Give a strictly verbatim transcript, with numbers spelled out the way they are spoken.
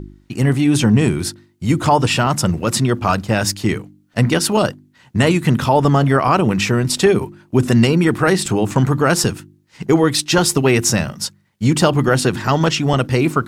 Interviews or news, you call the shots on what's in your podcast queue. And guess what? Now you can call them on your auto insurance too with the Name Your Price tool from Progressive. It works just the way it sounds. You tell Progressive how much you want to pay for